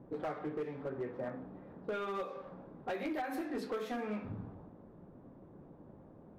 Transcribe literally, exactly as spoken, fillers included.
to start preparing for the exam. So I didn't answer this question